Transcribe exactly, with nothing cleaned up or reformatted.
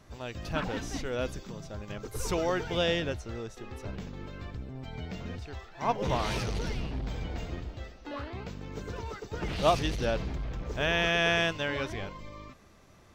I'm like, Tempest, sure, that's a cool sounding name. But Swordblade, that's a really stupid sounding name. What is your problem, Mario? Oh, he's dead. And there he goes again.